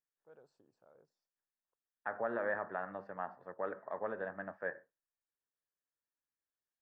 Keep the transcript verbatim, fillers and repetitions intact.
pero sí, ¿sabes? ¿A cuál la ves aplanándose más? O sea, ¿cuál, a cuál le tenés menos fe?